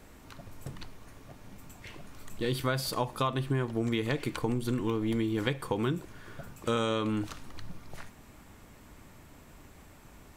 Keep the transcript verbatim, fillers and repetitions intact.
Ja, ich weiß auch gerade nicht mehr, wo wir hergekommen sind oder wie wir hier wegkommen. Ähm...